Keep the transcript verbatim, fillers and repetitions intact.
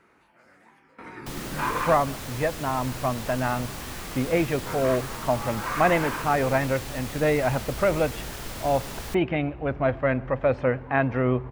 From Vietnam, from Da Nang, the Asia Call Conference. My name is Tayo Reinders, and today I have the privilege of speaking with my friend Professor Andrew